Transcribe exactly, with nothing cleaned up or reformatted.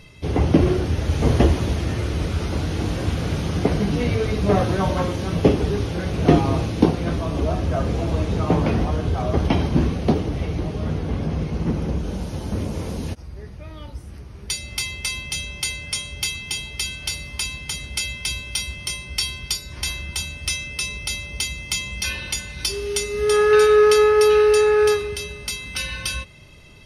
Continuing to our real motion, district, uh, coming up on the left, our Foley Tower and Water Tower. Here it comes.